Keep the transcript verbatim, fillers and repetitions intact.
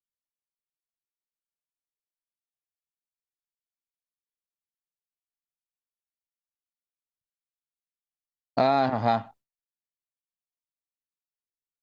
Ah, ajá.